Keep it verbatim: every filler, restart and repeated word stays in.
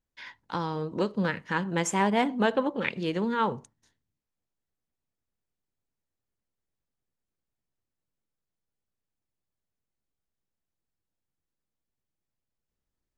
Ờ, bước ngoặt hả? Mà sao thế? Mới có bước ngoặt gì đúng không?